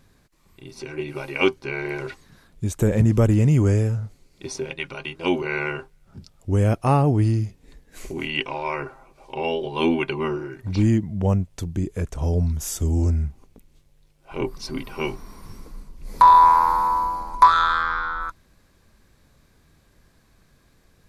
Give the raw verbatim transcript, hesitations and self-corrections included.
Is there anybody out there? Is there anybody anywhere? Is there anybody nowhere? Where are we? We are all over the world. We want to be at home soon. Home, sweet home.